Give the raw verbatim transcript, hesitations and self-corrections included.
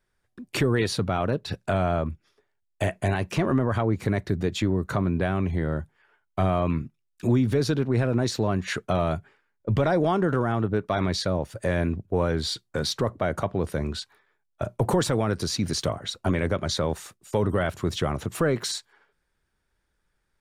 curious about it. Um, and I can't remember how we connected that you were coming down here. Um, we visited, we had a nice lunch, uh, but I wandered around a bit by myself and was uh, struck by a couple of things. Uh, of course, I wanted to see the stars. I mean, I got myself photographed with Jonathan Frakes.